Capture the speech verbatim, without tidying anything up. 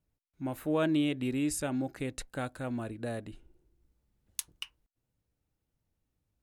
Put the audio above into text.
Mafua nie dirisa moket kaka maridadi